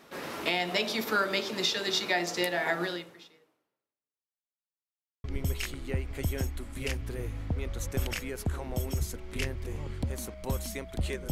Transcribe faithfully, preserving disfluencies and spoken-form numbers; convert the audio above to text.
And thank you for making the show that you guys did. I really appreciate it. Mi mejilla y cayó en tu vientre mientras te movías como una serpiente. Eso por siempre queda.